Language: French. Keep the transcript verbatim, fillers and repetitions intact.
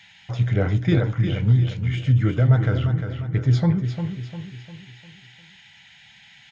La particularité la plus unique du studio d'Amakasu était sans doute